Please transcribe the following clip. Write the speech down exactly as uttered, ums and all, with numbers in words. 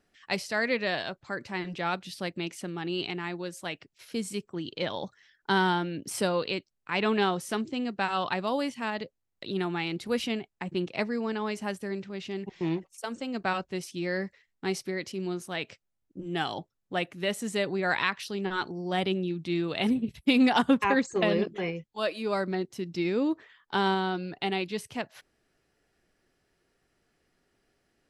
I started a, a part-time job just like make some money, and I was like physically ill. Um, so it, I don't know, something about, I've always had, you know, my intuition. I think everyone always has their intuition. Mm-hmm. Something about this year, my spirit team was like, no, like, this is it. We are actually not letting you do anything other Absolutely. Than what you are meant to do. Um, and I just kept